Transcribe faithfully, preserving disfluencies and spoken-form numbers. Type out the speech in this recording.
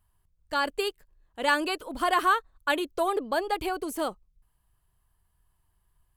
कार्तिक! रांगेत उभा राहा आणि तोंड बंद ठेव तुझं.